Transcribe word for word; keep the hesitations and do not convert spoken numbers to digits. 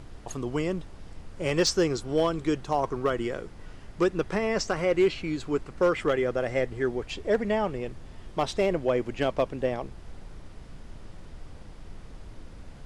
from the wind, and this thing is one good talking radio. But in the past I had issues with the first radio that I had in here, which every now and then my standing wave would jump up and down.